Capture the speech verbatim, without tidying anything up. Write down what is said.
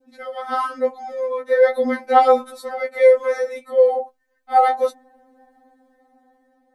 trabajando como te había comentado, tú sabes que me dedico a la cocina.